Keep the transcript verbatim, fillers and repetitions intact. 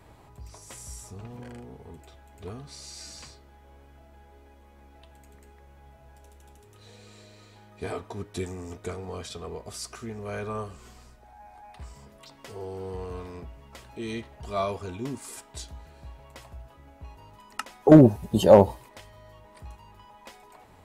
So, und das. Ja gut, den Gang mache ich dann aber offscreen weiter. Und ich brauche Luft. Oh, ich auch.